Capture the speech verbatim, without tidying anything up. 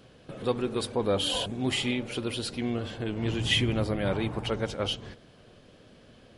Dobry gospodarz musi przede wszystkim mierzyć siły na zamiary i poczekać, aż